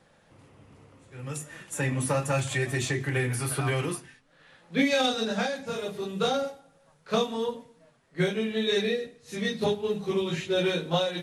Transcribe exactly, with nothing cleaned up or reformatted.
Sayın Musa Taşçı'ya teşekkürlerimizi sunuyoruz. Dünyanın her tarafında kamu, gönüllüleri, sivil toplum kuruluşları,